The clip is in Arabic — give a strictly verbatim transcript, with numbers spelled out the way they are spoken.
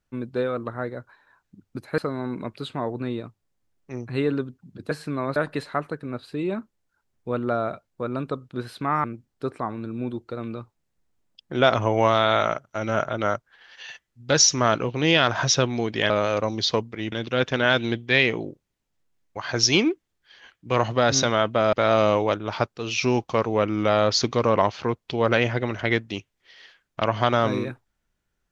متضايق ولا حاجة، بتحس لما بتسمع أغنية مم. هي اللي بت- بتحس إنها تعكس حالتك النفسية، ولا ولا أنت بتسمعها عشان تطلع من المود والكلام ده؟ لا، هو انا انا بسمع الاغنيه على حسب مودي. يعني رامي صبري، انا دلوقتي انا قاعد متضايق و- وحزين، بروح بقى مم. سامع بقى, بقى ولا حتى الجوكر ولا سيجاره العفروت ولا اي حاجه من الحاجات دي. اروح انا م- أيوة.